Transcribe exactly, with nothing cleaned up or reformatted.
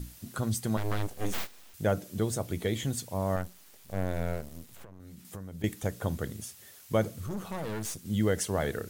comes to my mind is that those applications are uh, from from a big tech companies. But who hires U X writers?